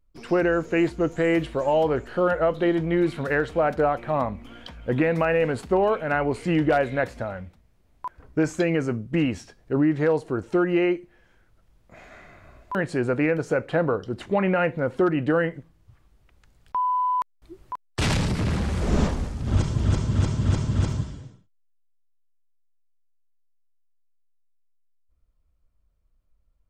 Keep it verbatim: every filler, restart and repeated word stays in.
Twitter, Facebook page for all the current updated news from air splat dot com. Again, my name is Thor, and I will see you guys next time. This thing is a beast. It retails for thirty-eight appearances at the end of September, the twenty-ninth and the thirtieth during